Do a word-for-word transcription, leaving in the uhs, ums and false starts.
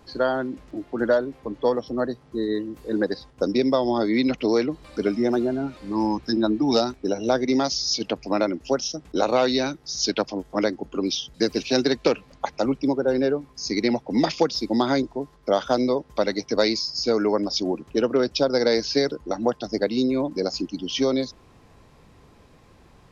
será un funeral con todos los honores que él merece. También vamos a vivir nuestro duelo, pero el día de mañana no tengan duda que las lágrimas se transformarán en fuerza, la rabia se transformará en compromiso. Desde el general director hasta el último carabinero seguiremos con más fuerza y con más ahínco trabajando para que este país sea un lugar más seguro. Quiero aprovechar de agradecer las muestras de cariño de las instituciones,